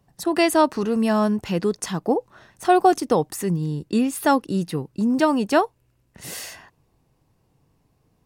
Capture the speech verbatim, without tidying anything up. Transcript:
속에서 부르면 배도 차고 설거지도 없으니 일석이조 인정이죠?